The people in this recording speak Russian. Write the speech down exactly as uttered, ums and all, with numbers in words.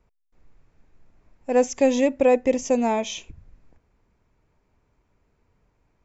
расскажи про персонаж